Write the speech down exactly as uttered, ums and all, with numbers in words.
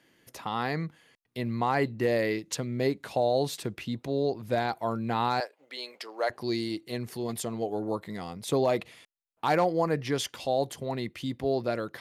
time in my day to make calls to people that are not being directly influenced on what we're working on. So like, I don't want to just call twenty people that are